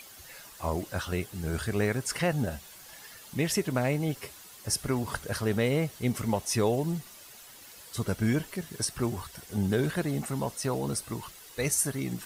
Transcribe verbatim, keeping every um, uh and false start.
auch ein bisschen näher lernen zu kennen. Wir sind der Meinung, es braucht ein bisschen mehr Information zu den Bürgern, es braucht nähere Informationen, es braucht bessere